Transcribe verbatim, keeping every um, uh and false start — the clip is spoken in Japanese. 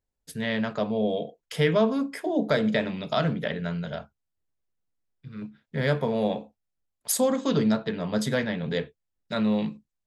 ですね。なんかもう、ケバブ協会みたいなものがあるみたいで、なんなら。うん。いや、やっぱもう、ソウルフードになってるのは間違いないので、あの、